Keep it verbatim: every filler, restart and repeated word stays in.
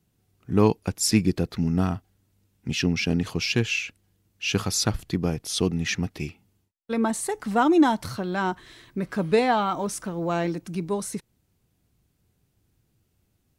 לא אציג את התמונה, משום שאני חושש שחשפתי בה את סוד נשמתי. למעשה כבר מן ההתחלה מקבע אוסקר ויילד את גיבור ספר